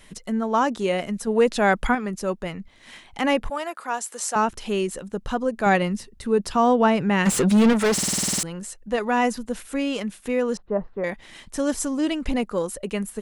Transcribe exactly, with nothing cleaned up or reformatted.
in the loggia into which our apartments open, and I point across the soft haze of the public gardens to a tall white mass of university buildings that rise with a free and fearless gesture to lift saluting pinnacles against the